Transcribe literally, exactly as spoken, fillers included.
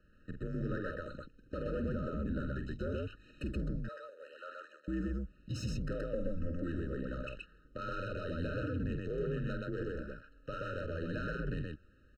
Pongo la cama para bailar en la nariz de todos, que tú nunca bailar yo puedo, y si sin cama no puede bailar, para bailar me ponen la cuerda, para bailar en el